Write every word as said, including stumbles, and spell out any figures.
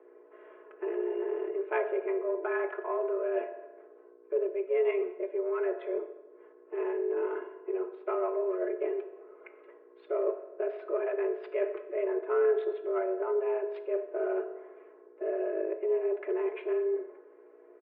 Uh, in fact, you can go back all the way to the beginning if you wanted to, and uh, you know, start all over again. So let's go ahead and skip date and time since we've already done that. Skip uh, the internet connection.